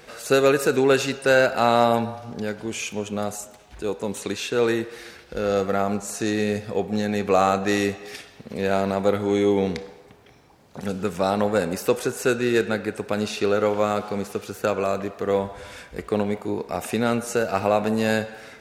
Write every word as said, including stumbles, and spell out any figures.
Co je velice důležité a jak už možná jste o tom slyšeli, v rámci obměny vlády já navrhuju dva nové místopředsedy, jednak je to paní Schillerová jako místopředseda vlády pro ekonomiku a finance a hlavně